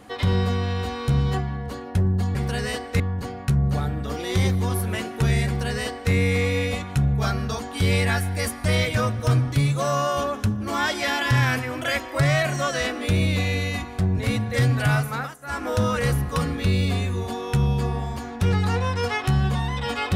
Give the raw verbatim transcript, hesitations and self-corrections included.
de ti, cuando lejos me encuentre de ti, cuando quieras que esté yo contigo, no hallarás ni un recuerdo de mí, ni tendrás más amores conmigo.